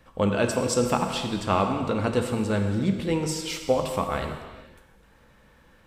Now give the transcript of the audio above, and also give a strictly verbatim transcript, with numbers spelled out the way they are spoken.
Und als wir uns dann verabschiedet haben, dann hat er von seinem Lieblingssportverein